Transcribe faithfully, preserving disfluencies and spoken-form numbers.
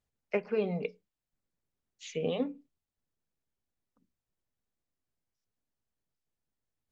E quindi sì,